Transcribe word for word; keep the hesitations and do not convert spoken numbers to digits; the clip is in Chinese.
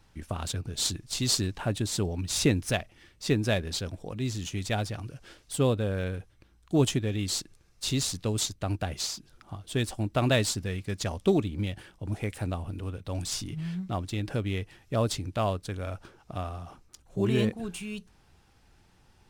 发生的事，其实它就是我们现在现在的生活。历史学家讲的，所有的过去的历史其实都是当代史啊，所以从当代史的一个角度里面，我们可以看到很多的东西。嗯、那我们今天特别邀请到这个呃胡琏故居